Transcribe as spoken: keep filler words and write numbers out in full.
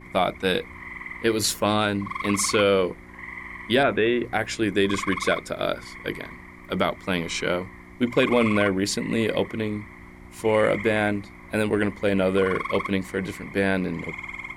thought that it was fun. And so, yeah, they actually, they just reached out to us again about playing a show. We played one there recently, opening for a band, and then we're going to play another opening for a different band in